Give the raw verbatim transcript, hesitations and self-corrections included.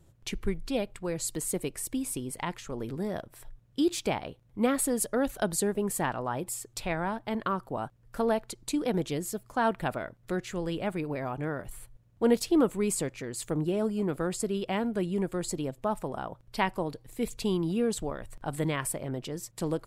to predict where specific species actually live. Each day, NASA's Earth-observing satellites, Terra and Aqua, collect two images of cloud cover virtually everywhere on Earth. When a team of researchers from Yale University and the University of Buffalo tackled fifteen years' worth of the NASA images to look